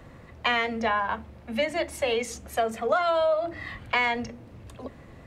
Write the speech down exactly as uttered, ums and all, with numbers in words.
and uh, Visit says, says hello, and